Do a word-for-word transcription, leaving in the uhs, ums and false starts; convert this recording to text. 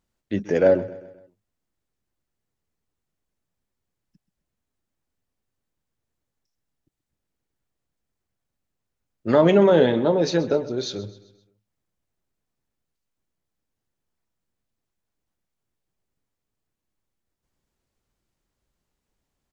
literal. No, a mí no me, no me decían tanto eso.